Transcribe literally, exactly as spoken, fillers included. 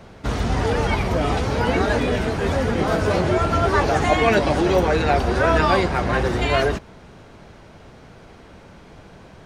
我幫你度好咗位㗎啦，你可以行埋就點解咧？